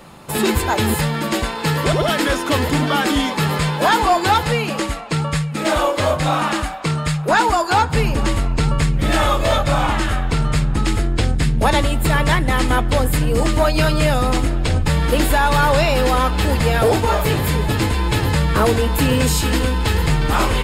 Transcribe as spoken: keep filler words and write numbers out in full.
Wellness come to body. Where will go be? No go back. Where will go be? No go back. When I need Tanana, my ponsi, upo nyonyo. Things are our way, wakuya, upo titi. I need tishi.